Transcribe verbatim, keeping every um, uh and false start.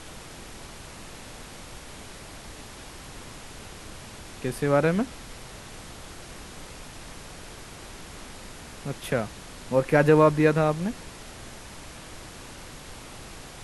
किसके बारे में? अच्छा, और क्या जवाब दिया था आपने?